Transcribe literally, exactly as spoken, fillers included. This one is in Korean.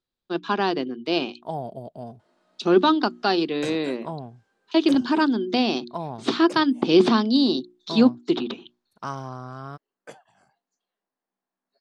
을 팔아야 되는데 어어어. 절반 가까이를 어. 팔기는 팔았는데 어. 사간 대상이 기업들이래. 어. 아.